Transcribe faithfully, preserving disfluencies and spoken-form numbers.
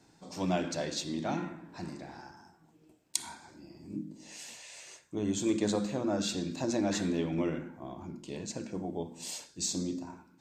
구원할 자이심이라 하니라. 아멘. 우리 예수님께서 태어나신 탄생하신 내용을 함께 살펴보고 있습니다.